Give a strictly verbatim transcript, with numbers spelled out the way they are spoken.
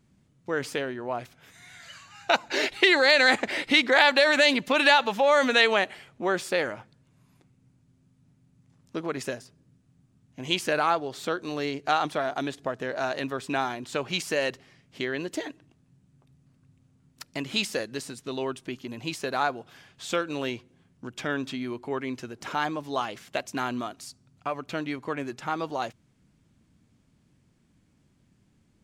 Where's Sarah, your wife? He ran around. He grabbed everything. He put it out before him, and they went, where's Sarah? Look what he says. And he said, I will certainly, uh, I'm sorry, I missed a part there uh, in verse nine. So he said, here in the tent. And he said, this is the Lord speaking, and he said, I will certainly return to you according to the time of life. That's nine months. I'll return to you according to the time of life.